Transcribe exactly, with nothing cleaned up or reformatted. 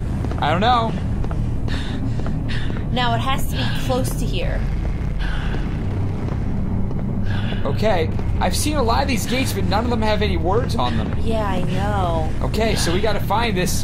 I don't know. Now it has to be close to here. Okay, I've seen a lot of these gates, but none of them have any words on them. Yeah, I know. Okay, so we gotta find this